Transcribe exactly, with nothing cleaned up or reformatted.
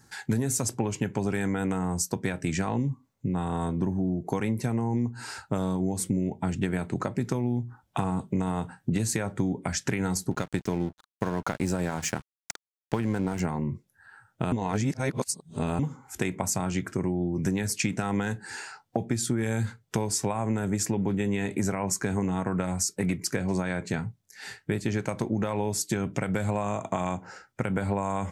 Dnes sa spoločne pozrieme na stopiaty žalm, na druhú Korinťanom, ôsmu až deviatu kapitolu a na desiatu až trinástu kapitolu proroka Izajáša. Poďme na žalm. V tej pasáži, ktorú dnes čítame, opisuje to slávne vyslobodenie izraelského národa z egyptského zajatia. Viete, že táto udalosť prebehla a prebehla